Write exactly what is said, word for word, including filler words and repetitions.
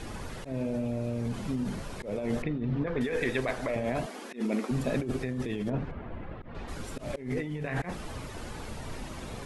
uh, gọi là cái gì, nếu mà giới thiệu cho bạn bè á thì mình cũng sẽ được thêm tiền á, y như đa cấp.